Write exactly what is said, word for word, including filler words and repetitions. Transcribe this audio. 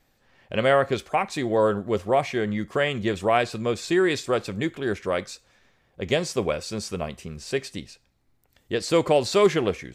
And America's proxy war with Russia and Ukraine gives rise to the most serious threats of nuclear strikes against the West since the nineteen sixties. Yet so-called social issues,